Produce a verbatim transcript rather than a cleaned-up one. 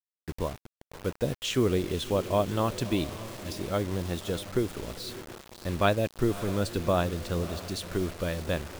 plot. But that surely is what ought not to be, as the argument has just proved to us, and by that proof we must abide until it is disproved by a better.